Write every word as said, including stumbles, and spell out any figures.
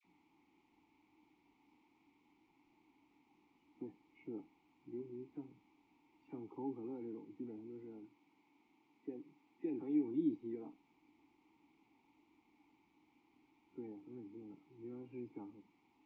对，是的，尤其像像可口可乐这种，基本上就是变变成一种利息了。对，很稳定的。你要是想